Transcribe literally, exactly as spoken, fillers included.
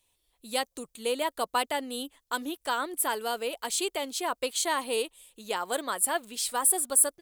या तुटलेल्या कपाटांनी आम्ही काम चालवावे अशी त्यांची अपेक्षा आहे यावर माझा विश्वासच बसत नाही.